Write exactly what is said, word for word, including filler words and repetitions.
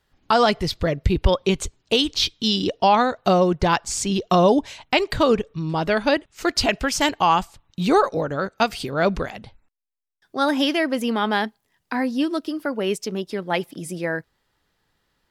I like this bread, people. It's H E R O dot C O and code motherhood for ten percent off your order of Hero Bread. Well, hey there, busy mama. Are you looking for ways to make your life easier?